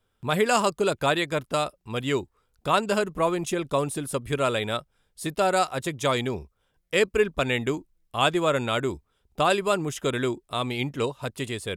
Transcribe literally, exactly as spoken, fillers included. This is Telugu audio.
మహిళా హక్కుల కార్యకర్త మరియు కాందహర్ ప్రావిన్షియల్ కౌన్సిల్ సభ్యురాలైన సితారా అచక్జాయ్ను ఏప్రిల్ పన్నెండు, ఆదివారం నాడు తాలిబాన్ ముష్కరులు ఆమె ఇంట్లో హత్య చేశారు.